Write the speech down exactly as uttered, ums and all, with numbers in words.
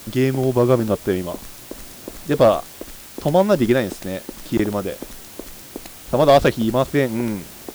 ゲームオーバー画面になったよ、今。やっぱ、止まんないといけないんですね。消えるまで。さあ、まだ朝日いません。